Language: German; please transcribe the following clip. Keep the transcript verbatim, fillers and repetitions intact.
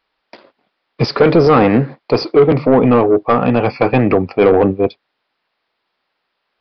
Es könnte sein, dass irgendwo in Europa ein Referendum verloren wird.